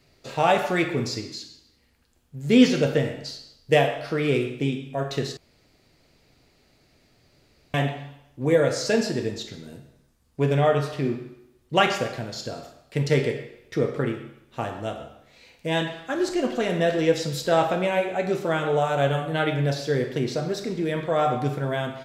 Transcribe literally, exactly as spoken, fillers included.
High frequencies. These are the things that create the artistic. And where a sensitive instrument with an artist who likes that kind of stuff can take it to a pretty high level. And I'm just going to play a medley of some stuff. I mean, I, I goof around a lot. I don't, not even necessarily a piece. So I'm just going to do improv and goofing around.